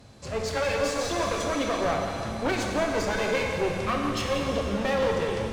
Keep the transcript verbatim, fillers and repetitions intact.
Excalibur, what's the sword? That's what you got right. Which brothers had a hit with Unchained Melody?